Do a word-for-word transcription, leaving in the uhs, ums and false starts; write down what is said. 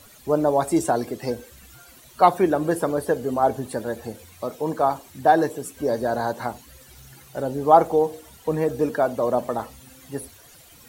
वह नवासी साल के थे। काफ़ी लंबे समय से बीमार भी चल रहे थे और उनका डायलिसिस किया जा रहा था। रविवार को उन्हें दिल का दौरा पड़ा, जिस